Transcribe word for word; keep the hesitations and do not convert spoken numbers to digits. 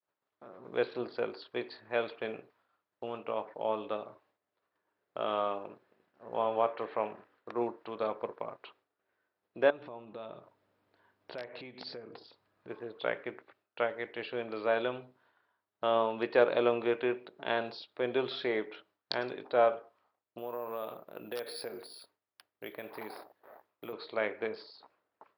uh, vessel cells, which helps in movement of all the uh, water from root to the upper part. Then from the trachea cells, this is trachea, trachea tissue in the xylem, uh, which are elongated and spindle shaped, and it are more or uh, dead cells. We can see it looks like this.